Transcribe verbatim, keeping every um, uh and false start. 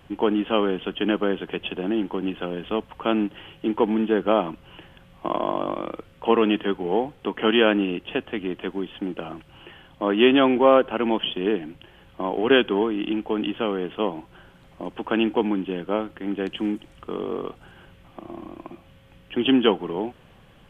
인권이사회에서 제네바에서 개최되는 인권이사회에서 북한 인권 문제가 어, 거론이 되고 또 결의안이 채택이 되고 있습니다. 어, 예년과 다름없이 어, 올해도 이 인권이사회에서 어, 북한 인권 문제가 굉장히 중, 그, 어, 중심적으로